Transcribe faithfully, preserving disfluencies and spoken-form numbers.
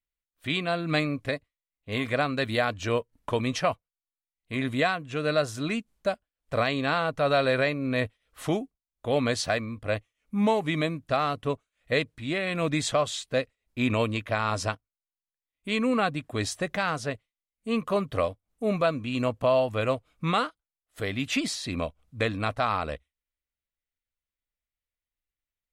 Finalmente il grande viaggio cominciò. Il viaggio della slitta, trainata dalle renne, fu, come sempre, movimentato e pieno di soste in ogni casa. In una di queste case incontrò un bambino povero, ma felicissimo del Natale.